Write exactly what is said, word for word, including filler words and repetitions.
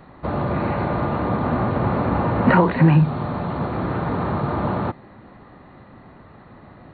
Talk to me.